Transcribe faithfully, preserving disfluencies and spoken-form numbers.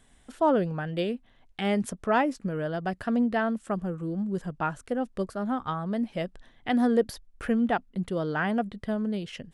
the following Monday, Anne surprised Marilla by coming down from her room with her basket of books on her arm and hip and her lips primed up into a line of determination.